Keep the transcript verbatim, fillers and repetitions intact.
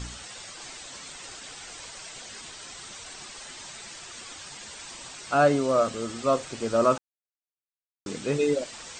ايوه بالظبط كده. لا، ايه هي؟